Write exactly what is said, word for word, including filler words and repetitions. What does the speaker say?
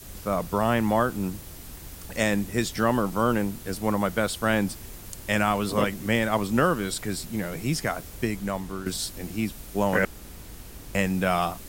uh, Brian Martin, and his drummer Vernon is one of my best friends. And I was like, man, I was nervous because, you know, he's got big numbers and he's blowing. Yeah. And uh,